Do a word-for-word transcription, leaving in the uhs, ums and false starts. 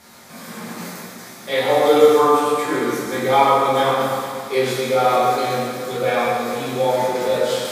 And hold those words of truth. The God of the mountain is the God in the valley. He walks with us